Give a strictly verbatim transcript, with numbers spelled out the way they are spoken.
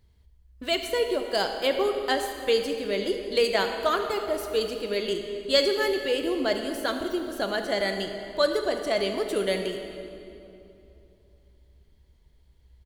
Website యొక్క about us పేజీకి వెళ్లి లేదా కాంటాక్ట్ అస్ పేజీకి వెళ్లి యజమాని పేరు మరియు సంప్రదింపు సమాచారాన్ని పొందుపరిచారేమో చూడండి.